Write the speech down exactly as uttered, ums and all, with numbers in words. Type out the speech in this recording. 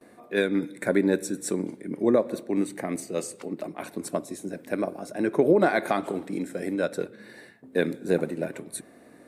ähm, Kabinettssitzung im Urlaub des Bundeskanzlers und am achtundzwanzigsten September war es eine Corona-Erkrankung, die ihn verhinderte, ähm, selber die Leitung zu